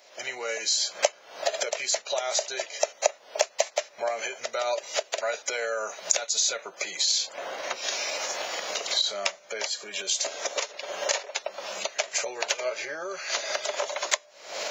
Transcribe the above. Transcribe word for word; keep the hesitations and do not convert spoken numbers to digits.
Anyways, that piece of plastic where I'm hitting about right there, that's a separate piece. So basically just controllers out here.